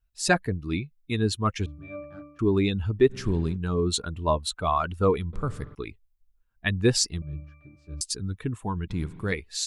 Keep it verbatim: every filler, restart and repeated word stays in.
Secondly, inasmuch as man actually and habitually knows and loves God, though imperfectly, and this image consists in the conformity of grace.